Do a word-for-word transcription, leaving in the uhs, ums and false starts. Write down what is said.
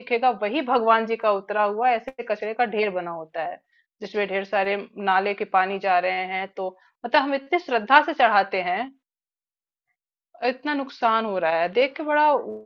दिखेगा वही भगवान जी का उतरा हुआ ऐसे कचरे का ढेर बना होता है, जिसमें ढेर सारे नाले के पानी जा रहे हैं। तो मतलब हम इतनी श्रद्धा से चढ़ाते हैं, इतना नुकसान हो रहा है, देख के बड़ा